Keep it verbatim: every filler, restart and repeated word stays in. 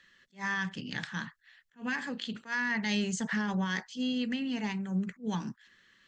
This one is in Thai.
ยากอย่างเงี้ยค่ะเพราะว่าเขาคิดว่าในสภาวะที่ไม่มีแรงโน้มถ่วง